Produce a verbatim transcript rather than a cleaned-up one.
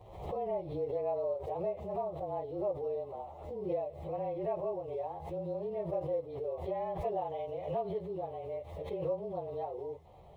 ဖွဲ့တဲ့ရေတွေကတော့ဒါပေမဲ့၂၀၁၅ရွေးကောက်ပွဲမှာသူ့ရဲ့ဒီမှာရေတပ်ဖွဲ့ဝင်တွေကလုံခြုံရေးနဲ့ပတ်သက်ပြီးတော့ပြန်ဆက်လာနိုင်တဲ့အနောက်ရစ်ပြလာနိုင်တဲ့အချိန်ကုန်မှုမှမရဘူး